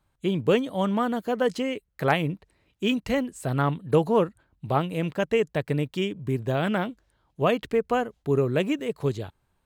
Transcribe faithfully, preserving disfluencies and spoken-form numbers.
ᱤᱧ ᱵᱟᱹᱧ ᱚᱱᱢᱟᱱ ᱟᱠᱟᱫᱟ ᱡᱮ ᱠᱞᱟᱭᱮᱱᱴ ᱤᱧ ᱴᱷᱮᱱ ᱥᱟᱱᱟᱢ ᱰᱚᱜᱚᱨ ᱵᱟᱝ ᱮᱢ ᱠᱟᱛᱮ ᱛᱟᱹᱠᱱᱤᱠᱤ ᱵᱤᱨᱫᱟᱹ ᱟᱱᱟᱜ ᱦᱳᱣᱟᱭᱤᱴ ᱯᱮᱯᱟᱨ ᱯᱩᱨᱟᱹᱣ ᱞᱟᱹᱜᱤᱫ ᱮ ᱠᱷᱚᱡᱟ ᱾